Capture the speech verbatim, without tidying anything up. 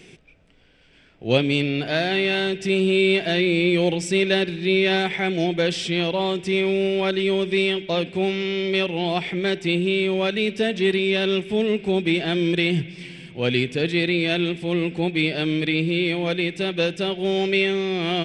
ومن آياته أن يرسل الرياح مبشرات وليذيقكم من رحمته ولتجري الفلك بأمره ولتجري الفلك بأمره ولتبتغوا من